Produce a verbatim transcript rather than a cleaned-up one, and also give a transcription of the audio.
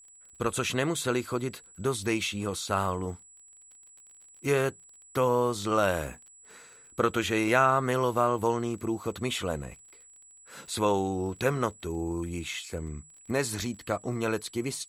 pro což nemuseli chodit do zdejšího sálu. Je to zlé, protože já miloval volný průchod myšlenek. Svou temnotu již jsem nezřídka umělecky vystihl.